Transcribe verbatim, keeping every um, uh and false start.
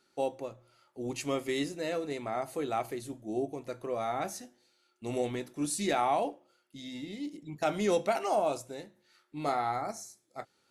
Copa, a última vez, né, o Neymar foi lá, fez o gol contra a Croácia, num momento crucial, e encaminhou para nós, né? Mas